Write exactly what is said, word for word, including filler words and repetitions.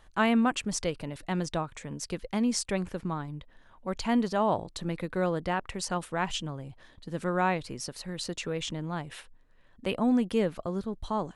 I am much mistaken if Emma's doctrines give any strength of mind, or tend at all to make a girl adapt herself rationally to the varieties of her situation in life. They only give a little polish.